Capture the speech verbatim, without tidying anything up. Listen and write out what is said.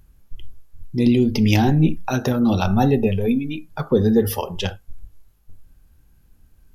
Negli ultimi anni alternò la maglia del Rimini a quella del Foggia.